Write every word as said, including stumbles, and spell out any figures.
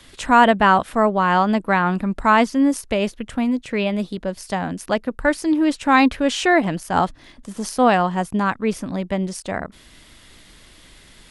trod about for a while on the ground comprised in the space between the tree and the heap of stones, like a person who is trying to assure himself that the soil has not recently been disturbed.